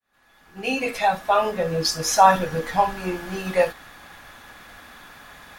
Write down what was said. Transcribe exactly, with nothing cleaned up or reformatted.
Niederkaufungen is the site of the commune Nieder.